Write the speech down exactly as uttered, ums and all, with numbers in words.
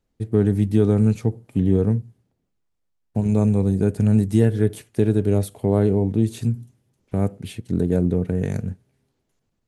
Böyle videolarına çok gülüyorum. Ondan dolayı zaten hani diğer rakipleri de biraz kolay olduğu için rahat bir şekilde geldi oraya yani.